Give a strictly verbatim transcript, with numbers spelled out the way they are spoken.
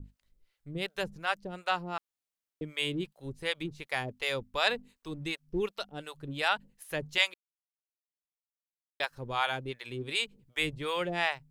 में दस्सना चांह्‌दा हा जे मेरी कुसै बी शिकायता उप्पर तुं'दी तुर्त अनुक्रिया सच्चैं गै अखबारा दी डलीवरी बेजोड़ ऐ।